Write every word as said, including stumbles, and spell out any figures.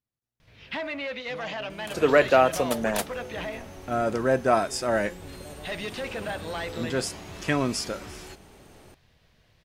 How many of you ever had a manifestation? To the red dots on the map. Put up your hand. Uh, the red dots. All right. Have you taken that lightly? I'm just killing stuff.